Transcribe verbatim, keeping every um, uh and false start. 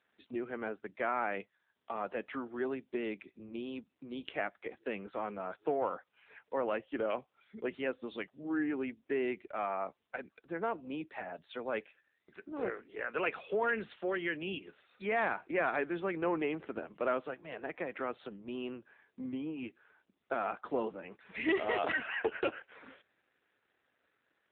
knew him as the guy uh, that drew really big knee kneecap things on uh, Thor, or like you know, like he has those like really big. Uh, I, they're not knee pads. They're like, they're, yeah, they're like horns for your knees. Yeah, yeah. I, there's like no name for them, but I was like, man, that guy draws some mean knee uh, clothing. Uh,